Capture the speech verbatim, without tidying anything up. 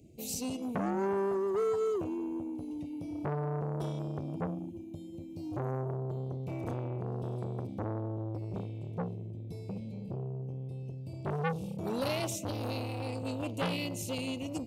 Sing last night we were dancing in the